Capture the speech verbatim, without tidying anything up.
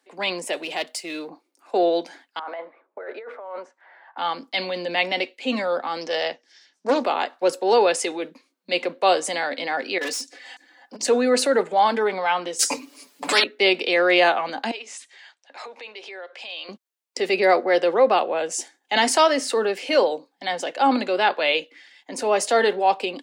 rings that we had to hold um, and wear earphones. Um, and when the magnetic pinger on the robot was below us, it would make a buzz in our in our ears. So we were sort of wandering around this great big area on the ice, hoping to hear a ping to figure out where the robot was. And I saw this sort of hill, and I was like, oh, I'm going to go that way. And so I started walking